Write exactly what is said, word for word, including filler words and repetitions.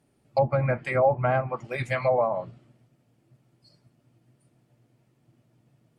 hoping that the old man would leave him alone.